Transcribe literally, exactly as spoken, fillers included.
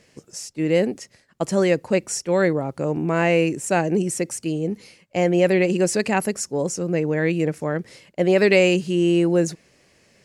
student. I'll tell you a quick story, Rocco. My son, he's sixteen, and the other day, he goes to a Catholic school, so they wear a uniform. And the other day, he was